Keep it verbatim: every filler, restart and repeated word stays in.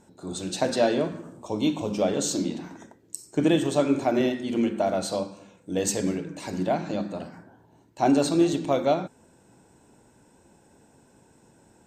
그것을 차지하여 거기 거주하였습니다. 그들의 조상 단의 이름을 따라서 레셈을 단이라 하였더라. 단 자손의 지파가